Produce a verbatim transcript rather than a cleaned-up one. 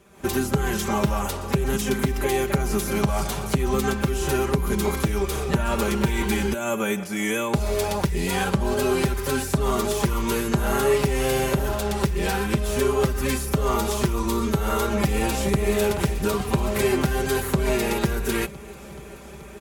Ти знаєш мала, ти наче квітка, яка зацвіла. Тіло напише рухи двох тіл. Давай, бейбі, давай діл. Я буду як той сон, що минає. Я відчуваю твій стон, що луна між гір. Допоки мене хвиля.